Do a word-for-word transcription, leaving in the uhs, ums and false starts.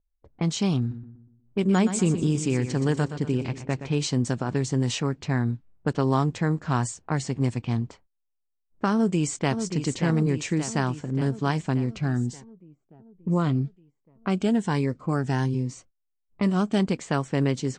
and shame. It might seem easier to live up to the expectations of others in the short term, but the long-term costs are significant. Follow these steps to determine your true self and live life on your terms. one. Identify your core values. An authentic self-image is